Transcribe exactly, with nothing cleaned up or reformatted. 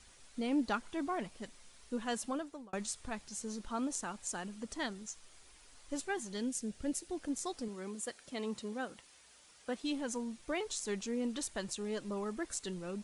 named Doctor Barnicot, who has one of the largest practices upon the south side of the Thames. His residence and principal consulting room is at Cannington Road, but he has a branch surgery and dispensary at Lower Brixton Road